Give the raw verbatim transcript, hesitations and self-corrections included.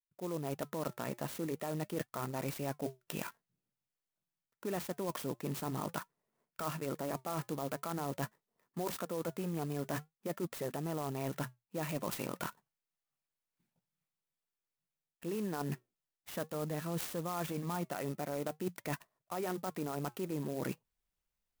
kuluneita portaita, syli täynnä kirkkaanvärisiä kukkia. Kylässä tuoksuukin samalta, kahvilta ja paahtuvalta kanalta, murskatulta timjamilta ja kypsiltä meloneilta ja hevosilta. Linnan, Château de Rossevaugin maita ympäröivä pitkä, ajan patinoima kivimuuri